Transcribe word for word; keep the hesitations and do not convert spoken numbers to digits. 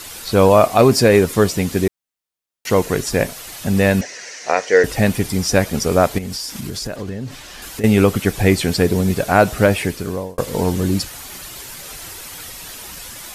So uh, I would say the first thing to do is stroke rate set. And then after ten, fifteen seconds of that being you're settled in, then you look at your pacer and say, do we need to add pressure to the rower or release